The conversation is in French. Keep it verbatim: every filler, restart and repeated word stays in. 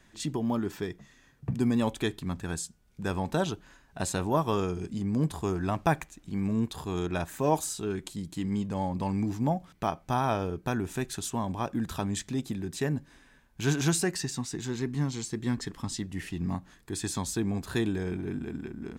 Si pour moi le fait, de manière en tout cas qui m'intéresse davantage, à savoir, euh, il montre l'impact, il montre euh, la force euh, qui, qui est mise dans, dans le mouvement, pas, pas, euh, pas le fait que ce soit un bras ultra musclé qui le tienne. Je, je sais que c'est censé, je, j'ai bien, je sais bien que c'est le principe du film, hein, que c'est censé montrer le, le, le, le,